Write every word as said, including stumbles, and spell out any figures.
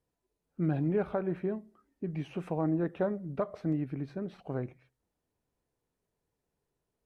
Mhenni Xalifi i d-issufɣen yakan ddeqs n yidlisen s teqbaylit.